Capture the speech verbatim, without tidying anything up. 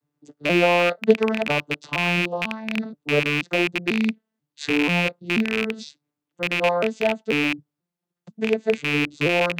They are bickering about the timeline, whether it's going to be two years for the R S F to be officially absorbed